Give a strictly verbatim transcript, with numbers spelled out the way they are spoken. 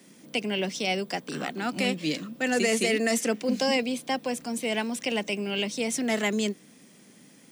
tecnología educativa, ¿no? Ah, que, muy bien. Bueno, sí, desde sí. nuestro punto de vista, pues consideramos que la tecnología es una herramienta